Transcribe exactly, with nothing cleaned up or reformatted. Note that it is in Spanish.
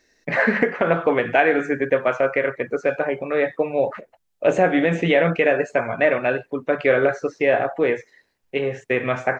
con los comentarios, no sé si te ha pasado que de repente sueltas alguno y es como, o sea, a mí me enseñaron que era de esta manera, una disculpa que ahora la sociedad pues este, no está